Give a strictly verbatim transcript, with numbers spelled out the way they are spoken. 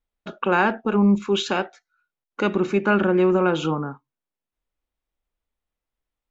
cerclat per un fossat que aprofita el relleu de la zona.